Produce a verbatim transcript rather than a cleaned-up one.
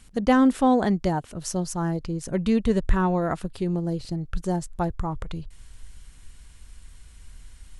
The downfall and death of societies are due to the power of accumulation possessed by property.